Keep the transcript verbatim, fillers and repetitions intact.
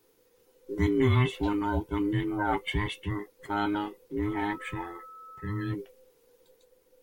Linda is one of the Mid-Rochester, New Hampshire.